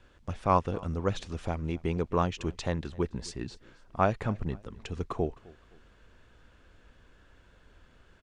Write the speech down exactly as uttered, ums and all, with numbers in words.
My father and the rest of the family being obliged to attend as witnesses, I accompanied them to the court.